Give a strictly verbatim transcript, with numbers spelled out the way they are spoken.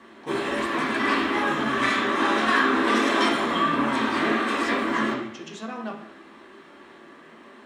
Ci sarà una